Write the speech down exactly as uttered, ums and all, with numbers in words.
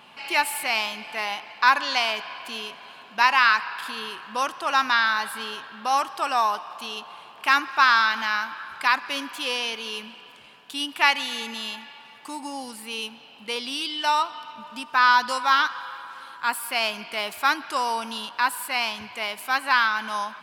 Assente, Arletti, Baracchi, Bortolamasi, Bortolotti, Campana, Carpentieri, Chincarini, Cugusi, De Lillo, Di Padova, assente, Fantoni, assente, Fasano,